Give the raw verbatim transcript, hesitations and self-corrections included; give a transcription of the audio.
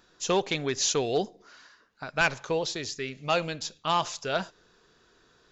talking with Saul. Uh, that, of course, is the moment after